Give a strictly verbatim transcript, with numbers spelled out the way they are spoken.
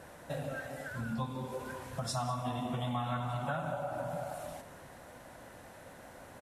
untuk bersama menjadi penyemangat kita